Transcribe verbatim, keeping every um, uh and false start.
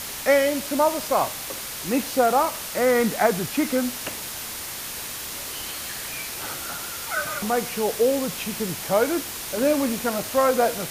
and some other stuff. Mix that up and add the chicken. Make sure all the chicken's coated, and then we're just going to throw that in the